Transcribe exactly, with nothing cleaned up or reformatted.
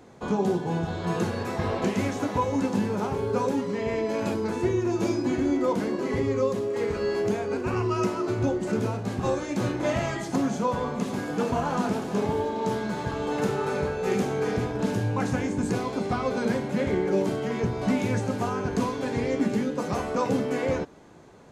De eerste bodem viel hard dood neer. We vieren we nu nog een keer op keer. Met een allerdomste dag ooit een mens voorzong. De marathon. Maar steeds dezelfde fouten en keer op keer. Die eerste marathon, meneer, die viel toch hard dood neer.